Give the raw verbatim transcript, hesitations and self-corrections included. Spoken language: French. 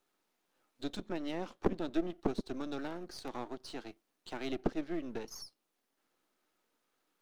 De toute manière, plus d'un demi-poste monolingue sera retiré, car il est prévu une baisse.